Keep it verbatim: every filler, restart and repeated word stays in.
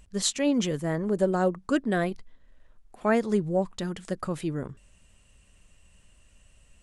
The stranger then, with a loud good night, quietly walked out of the coffee room.